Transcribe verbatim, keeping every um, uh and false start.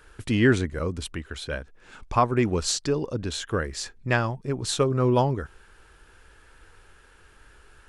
Fifty years ago, the speaker said, poverty was still a disgrace. Now it was so no longer.